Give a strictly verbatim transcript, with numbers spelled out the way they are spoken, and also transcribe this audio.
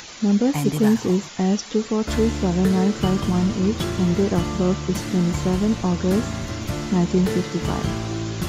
Number sequence is S two four three seven nine five one H and date of birth is twenty-seventh August nineteen fifty-five.